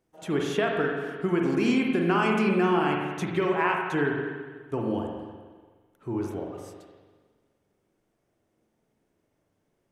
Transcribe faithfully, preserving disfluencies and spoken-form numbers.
to a shepherd who would leave the ninety-nine to go after the one who was lost.